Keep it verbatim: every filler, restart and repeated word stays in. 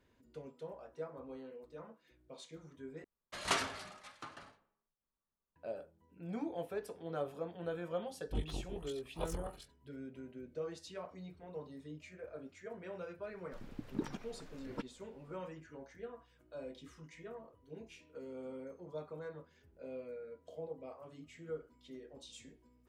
dans le temps, à terme, à moyen et long terme, parce que vous devez... Euh, nous, en fait, on, a vraiment, on avait vraiment cette ambition de, finalement, de, de, de, d'investir uniquement dans des véhicules avec cuir, mais on n'avait pas les moyens. Donc du coup, on s'est posé la question, on veut un véhicule en cuir, euh, qui est full cuir, donc euh, on va quand même euh, prendre bah, un véhicule qui est en tissu.